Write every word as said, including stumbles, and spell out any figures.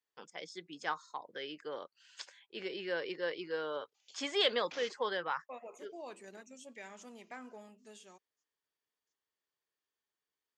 才是比较好的一个一个一个一个一个，其实也没有对错，对吧？我我觉得就是比方说你办公的时候。